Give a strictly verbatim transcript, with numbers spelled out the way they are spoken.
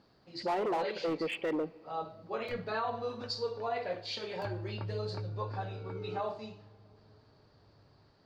Uh, what do your bowel movements look like? I show you how to read those in the book, How to Eat and Be Healthy.